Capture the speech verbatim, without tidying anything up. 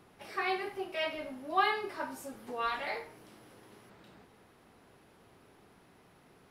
I kind of think I did one cup of water.